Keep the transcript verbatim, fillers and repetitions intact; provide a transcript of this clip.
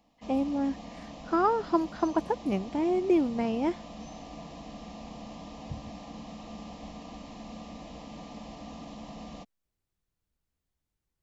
Em, a, khó không không có thích những cái điều này á.